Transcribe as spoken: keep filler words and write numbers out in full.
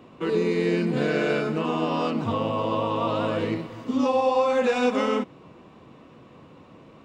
In heaven on high, Lord ever